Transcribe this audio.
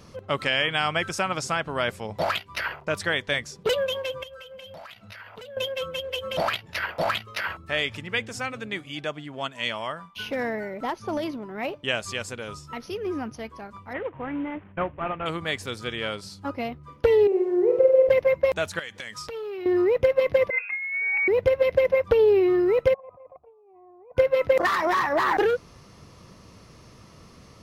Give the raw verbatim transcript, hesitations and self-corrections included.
Okay, now make the sound of a sniper rifle. That's great, thanks. Hey, can you make the sound of the new E W one A R? Sure. That's the laser one, right? Yes, yes it is. I've seen these on TikTok. Are you recording this? Nope, I don't know who makes those videos. Okay. That's great, thanks.